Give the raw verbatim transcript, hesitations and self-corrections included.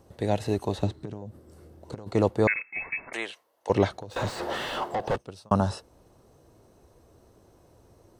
pegarse de cosas, pero creo que lo peor es sufrir por las cosas o por personas.